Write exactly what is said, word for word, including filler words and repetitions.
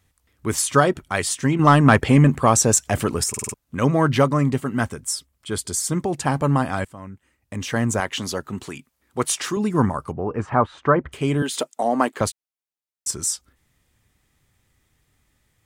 With Stripe, I streamlined my payment process effortlessly. No more juggling different methods. Just a simple tap on my iPhone, and transactions are complete. What's truly remarkable is how Stripe caters to all my customers.